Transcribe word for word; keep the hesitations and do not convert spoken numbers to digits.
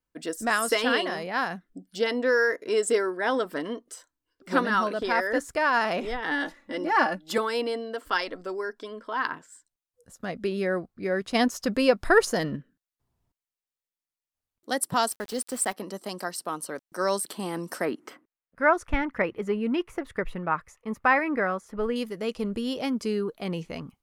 just Mao's saying China, yeah. gender is irrelevant. Come Women out hold up here. Half the sky. Yeah. And yeah. join in the fight of the working class. This might be your, your chance to be a person. Let's pause for just a second to thank our sponsor, Girls Can Crate. Girls Can Crate is a unique subscription box inspiring girls to believe that they can be and do anything.